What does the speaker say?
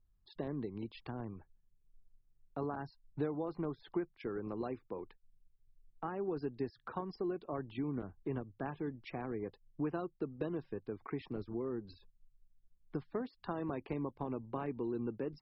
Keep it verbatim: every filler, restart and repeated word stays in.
standing each time. Alas, there was no scripture in the lifeboat. I was a disconsolate Arjuna in a battered chariot, without the benefit of Krishna's words. The first time I came upon a Bible in the bedside